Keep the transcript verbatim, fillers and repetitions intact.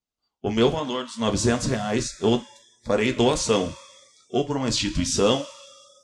O meu valor dos novecentos reais eu farei doação, ou para uma instituição,